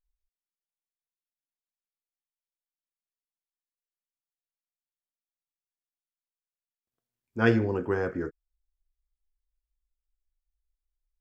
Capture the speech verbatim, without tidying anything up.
Now you want to grab your